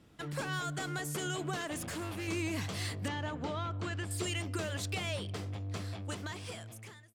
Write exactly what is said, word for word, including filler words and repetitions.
I'm proud that my silhouette is curvy, that I walk with a sweet and girlish gait, with my hips kind of